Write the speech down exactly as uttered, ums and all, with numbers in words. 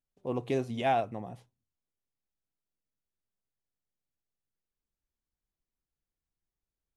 ¿O lo quieres ya nomás?